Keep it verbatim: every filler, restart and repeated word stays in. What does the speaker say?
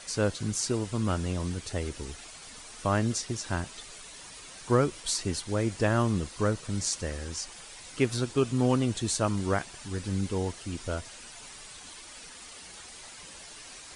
certain silver money on the table, finds his hat, gropes his way down the broken stairs, gives a good morning to some rat-ridden doorkeeper,